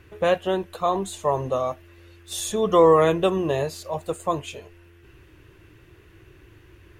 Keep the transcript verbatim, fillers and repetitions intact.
The pattern comes from the pseudo-randomness of the function.